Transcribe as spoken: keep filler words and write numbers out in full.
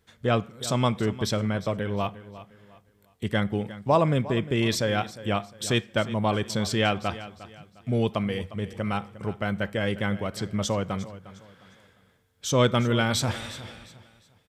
vielä samantyyppisellä metodilla ikään kuin valmiimpia biisejä, ja sitten mä valitsen sieltä muutamia, mitkä mä rupean tekemään ikään kuin, että sitten mä soitan, soitan yleensä